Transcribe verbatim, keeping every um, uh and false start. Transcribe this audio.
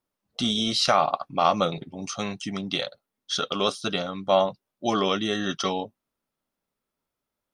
第一下马蒙农村居民点是俄罗斯联邦沃罗涅日州